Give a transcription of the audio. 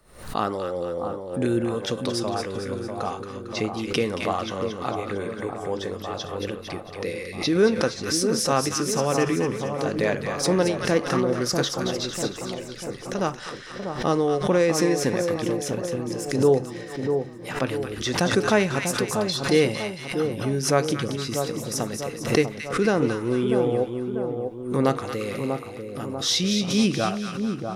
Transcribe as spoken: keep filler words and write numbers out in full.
あのルールをちょっと触るか ジェイディーケー のバージョン上げる ログフォージェ のバージョン上げるって言って自分たちですぐサービス触れるようになったであればそんなに大あの難しくないしすぐできるんですね。ただあのこれ エスエヌエス でもやっぱ議論されてるんですけどやっぱり受託開発とかしてユーザー企業のシステムを収めてで普段の運用の中であの シーディー が